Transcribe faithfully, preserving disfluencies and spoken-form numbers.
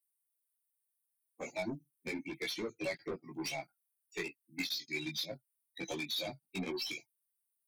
Per tant, la implicació tracta de proposar, fer, visibilitzar, catalitzar i negociar.